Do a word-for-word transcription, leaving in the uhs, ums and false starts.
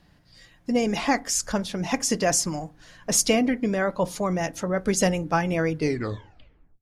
The name hex comes from hexadecimal, a standard numerical format for representing binary data.